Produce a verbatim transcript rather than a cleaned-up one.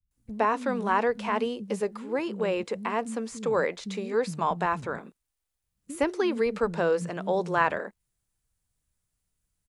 Bathroom ladder caddy is a great way to add some storage to your small bathroom. Simply repurpose an old ladder.